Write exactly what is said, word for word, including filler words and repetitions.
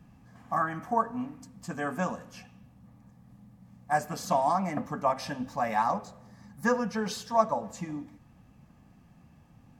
are important to their village. As the song and production play out, villagers struggle to